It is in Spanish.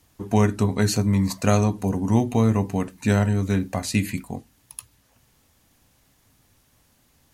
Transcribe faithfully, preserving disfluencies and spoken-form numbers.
El aeropuerto es administrado por Grupo Aeroportuario del Pacífico.